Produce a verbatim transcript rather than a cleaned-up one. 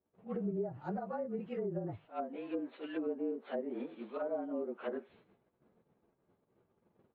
இல்லையா? அந்த அபாயம் இருக்கிறது தானே? நீங்கள் சொல்லுவது சரி. இவ்வாறான ஒரு கருத்து